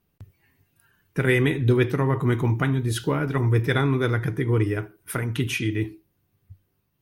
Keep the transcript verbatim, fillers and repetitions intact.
Treme dove trova come compagno di squadra un veterano della categoria, Frankie Chili.